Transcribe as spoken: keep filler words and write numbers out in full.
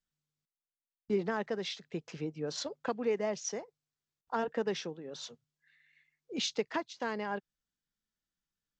Birine arkadaşlık teklif ediyorsun. Kabul ederse arkadaş oluyorsun. İşte kaç tane